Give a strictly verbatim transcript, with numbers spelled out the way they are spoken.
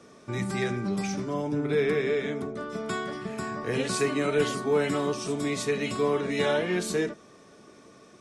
Diciendo su nombre, el Señor es bueno, su misericordia es eterna.